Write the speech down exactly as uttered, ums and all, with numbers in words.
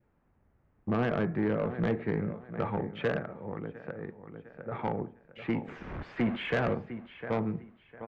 My idea of making the whole chair, or let's say the whole sheet seat shell from